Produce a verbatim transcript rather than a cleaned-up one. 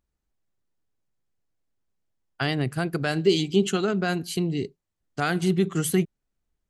Aynen kanka, bende ilginç olan, ben şimdi daha önce bir kursa